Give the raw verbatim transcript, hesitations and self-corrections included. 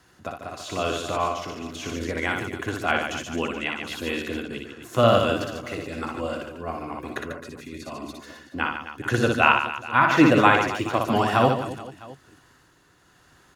that, that slow start, struggling, struggling to get again, because they've just won and the atmosphere is going to be fervent, I keep getting that word rather than I've been corrected a few times. Now, because of that, actually the later kick-off might help.